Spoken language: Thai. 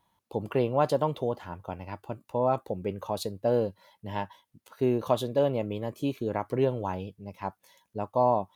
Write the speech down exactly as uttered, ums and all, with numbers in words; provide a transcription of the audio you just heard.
ผมเกรงว่าจะต้องโทรถามก่อนนะครับเพราะเพราะว่าผมเป็น call center นะฮะคือ call center เนี่ยมีหน้าที่คือรับเรื่องไว้นะครับแล้วก็